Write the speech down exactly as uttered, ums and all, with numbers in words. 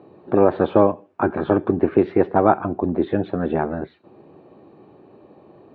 però l'assessor, el tresor pontifici estava en condicions sanejades.